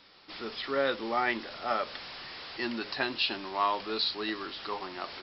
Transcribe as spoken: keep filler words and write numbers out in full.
the thread lined up in the tension while this lever is going up.